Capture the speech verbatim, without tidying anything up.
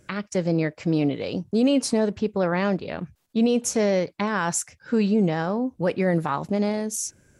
active in your community. You need to know the people around you. You need to ask who you know, what your involvement is,